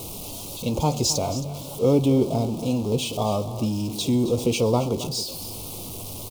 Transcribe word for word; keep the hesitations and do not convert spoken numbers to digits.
In Pakistan, Urdu and English are the two official languages.